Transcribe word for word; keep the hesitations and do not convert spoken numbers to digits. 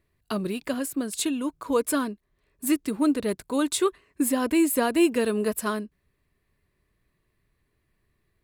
امریکہس منٛز چھ لوٗکھ کھوژان ز تہنٛد ریتہٕ کول چھ زیادٕے زیادٕے گرم گژھان۔